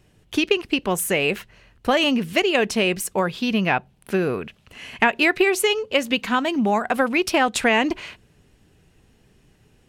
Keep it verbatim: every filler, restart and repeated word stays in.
keeping people safe, playing videotapes, or heating up food. Now, ear piercing is becoming more of a retail trend.